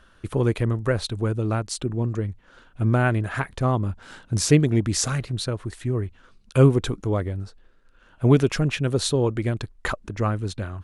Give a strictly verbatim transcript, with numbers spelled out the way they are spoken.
Before they came abreast of where the lad stood wondering, a man in hacked armour, and seemingly beside himself with fury, overtook the waggons, and with the truncheon of a sword began to cut the drivers down.